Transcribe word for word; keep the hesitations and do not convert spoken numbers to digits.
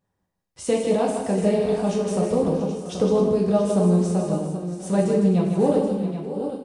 Всякий раз, когда я прихожу к Сатору, чтобы он поиграл со мной в саду, сводил меня в город,